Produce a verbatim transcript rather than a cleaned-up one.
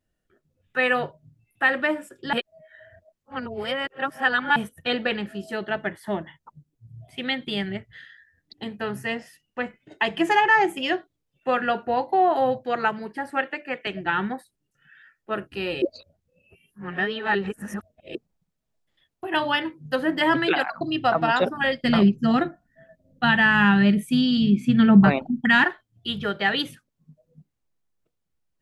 pero tal vez la gente como no puede usar la mano es el beneficio de otra persona. ¿Sí me entiendes? Entonces, pues hay que ser agradecidos por lo poco o por la mucha suerte que tengamos, porque no le digo al eso. Pero bueno, entonces déjame yo hablar con mi a papá muchas sobre el no. televisor para ver si, si nos los va a Bueno, comprar y yo te aviso.